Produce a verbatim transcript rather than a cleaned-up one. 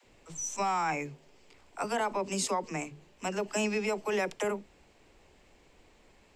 Five. अगर आप अपनी शॉप में मतलब कहीं भी भी आपको लैपटॉप